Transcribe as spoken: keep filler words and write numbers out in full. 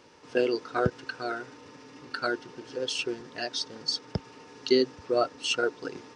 Fatal car-to-car and car-to-pedestrian accidents did drop sharply.